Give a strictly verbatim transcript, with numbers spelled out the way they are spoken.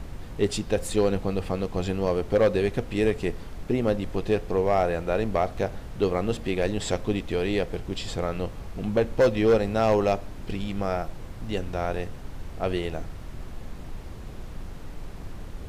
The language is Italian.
eccitazione quando fanno cose nuove, però deve capire che prima di poter provare ad andare in barca dovranno spiegargli un sacco di teoria, per cui ci saranno un bel po' di ore in aula prima di andare a vela.